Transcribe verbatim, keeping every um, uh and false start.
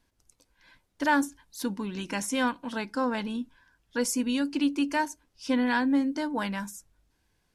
Tras su publicación, "Recovery" recibió críticas generalmente buenas.